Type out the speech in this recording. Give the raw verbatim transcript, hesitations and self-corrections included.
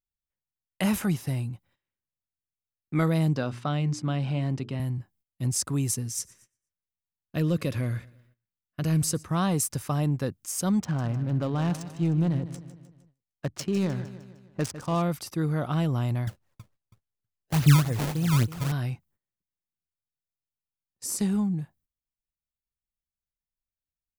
Everything. Miranda finds my hand again and squeezes. I look at her, and I'm surprised to find that sometime in the last few minutes, a tear has carved through her eyeliner. I've never seen her cry. Soon.